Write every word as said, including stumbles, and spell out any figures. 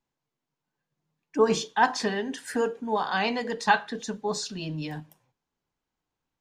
Durch Atteln führt nur eine getaktete Buslinie.